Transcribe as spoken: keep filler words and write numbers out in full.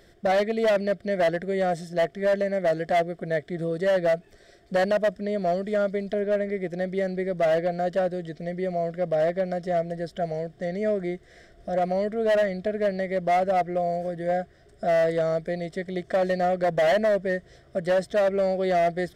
Bye के लिए आपने अपने वैलेट को यहाँ से सिलेक्ट कर लेना, वैलेट आपके कनेक्टेड हो जाएगा। देन आप अपनी अमाउंट यहाँ पे इंटर करेंगे, कितने बी एन बी का बाय करना चाहते हो, जितने भी अमाउंट का बाय करना चाहिए आपने जस्ट अमाउंट देनी होगी। और अमाउंट वगैरह इंटर करने के बाद आप लोगों को जो है यहाँ पे नीचे क्लिक कर लेना होगा बाय नाउ पे, और जस्ट आप लोगों को यहाँ पे